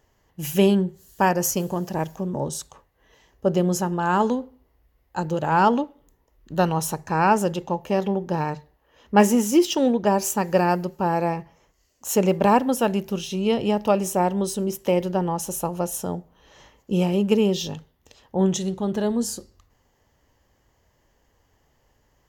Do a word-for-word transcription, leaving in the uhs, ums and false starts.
vem para se encontrar conosco. Podemos amá-lo, adorá-lo, da nossa casa, de qualquer lugar. Mas existe um lugar sagrado para celebrarmos a liturgia e atualizarmos o mistério da nossa salvação. E é a igreja, onde encontramos